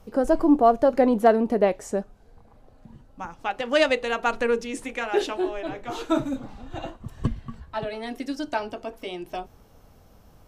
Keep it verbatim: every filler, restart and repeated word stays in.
E cosa comporta organizzare un TEDx? Ma fate, voi avete la parte logistica, lasciamo voi la cosa. Allora, innanzitutto tanta pazienza.